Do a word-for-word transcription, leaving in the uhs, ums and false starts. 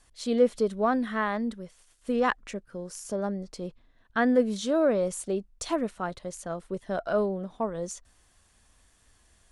She lifted one hand with theatrical solemnity, and luxuriously terrified herself with her own horrors.